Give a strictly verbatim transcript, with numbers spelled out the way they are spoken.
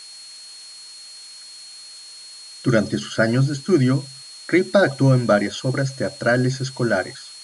Durante sus años de estudio, Ripa actuó en varias obras teatrales escolares.